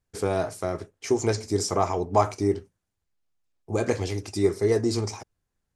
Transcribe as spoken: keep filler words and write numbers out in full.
ف... فبتشوف ناس كتير الصراحه وطباع كتير، وبقابلك مشاكل كتير، فهي دي سنه الحياه.